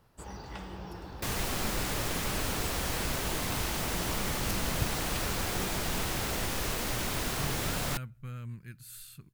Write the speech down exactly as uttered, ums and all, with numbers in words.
Um, it's